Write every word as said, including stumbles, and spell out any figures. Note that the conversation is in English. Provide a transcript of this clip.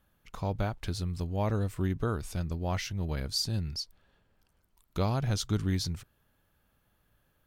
call baptism the water of rebirth and the washing away of sins. God has good reason for